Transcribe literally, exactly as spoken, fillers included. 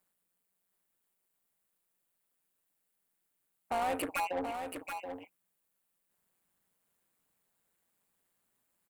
Ay, qué padre, ay, qué padre.